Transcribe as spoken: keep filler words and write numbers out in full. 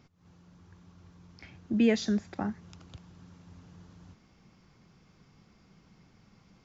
бешенство